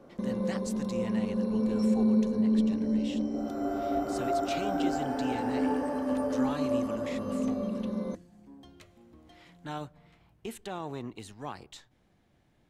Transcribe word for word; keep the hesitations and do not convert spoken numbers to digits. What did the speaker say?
then that's the D N A that will go forward to the next generation. So it's changes in D N A that drive evolution forward. Now, if Darwin is right,